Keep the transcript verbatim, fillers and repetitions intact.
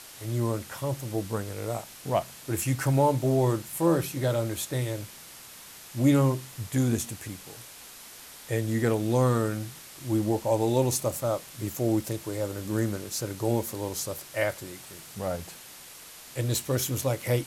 and you were uncomfortable bringing it up. Right. But if you come on board first, you got to understand, we don't do this to people. And you got to learn, we work all the little stuff out before we think we have an agreement instead of going for little stuff after the agreement. Right. And this person was like, hey,